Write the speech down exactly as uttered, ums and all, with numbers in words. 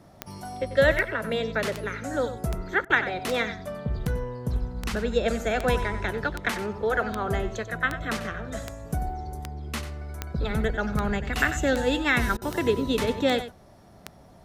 Cái cớ rất là men và lịch lãm luôn, rất là đẹp nha. Và bây giờ em sẽ quay cận cảnh góc cạnh của đồng hồ này cho các bác tham khảo nè. Nhận được đồng hồ này các bác sẽ ưng ý ngay, không có cái điểm gì để chê.